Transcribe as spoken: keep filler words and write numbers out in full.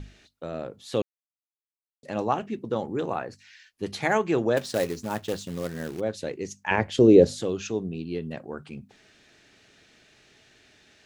uh, so, and a lot of people don't realize the Tarot Guild website is not just an ordinary website. It's actually a social media networking